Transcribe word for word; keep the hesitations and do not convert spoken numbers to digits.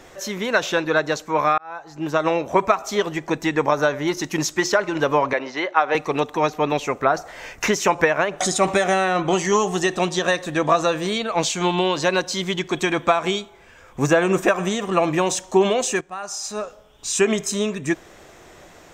T V, la chaîne de la diaspora, nous allons repartir du côté de Brazzaville. C'est une spéciale que nous avons organisée avec notre correspondant sur place, Christian Perrin. Christian Perrin, bonjour, vous êtes en direct de Brazzaville. En ce moment, Ziana T V du côté de Paris. Vous allez nous faire vivre l'ambiance, comment se passe ce meeting du...